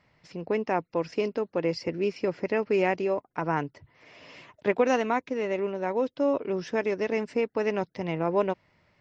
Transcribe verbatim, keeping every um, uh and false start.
cincuenta por ciento por el servicio ferroviario Avant. Recuerda además que desde el uno de agosto los usuarios de Renfe pueden obtener los abonos